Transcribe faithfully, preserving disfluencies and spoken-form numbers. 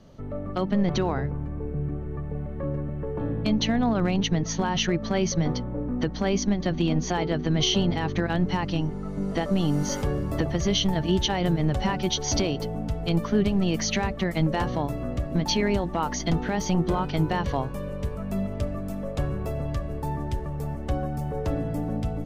Open the door. Internal arrangement slash replacement, the placement of the inside of the machine after unpacking, that means, the position of each item in the packaged state, including the extractor and baffle, material box and pressing block and baffle.